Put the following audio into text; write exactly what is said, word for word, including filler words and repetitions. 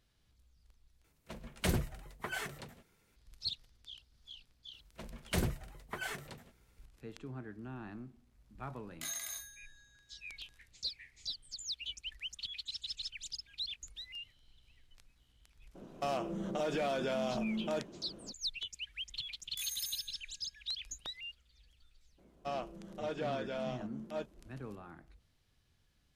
Page two hundred nine, bubbling. Ah, aja, aja, aja. Ah, aja, aja. Meadowlark.